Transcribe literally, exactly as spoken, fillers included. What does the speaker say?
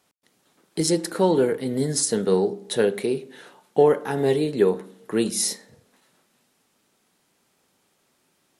Is it colder in Istanbul, Turkey, or Amarillo, Greece?